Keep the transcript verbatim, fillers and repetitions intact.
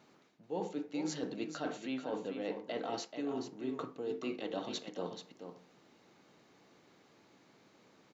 Both victims had to be cut free from the wreck and are still recuperating at the hospital.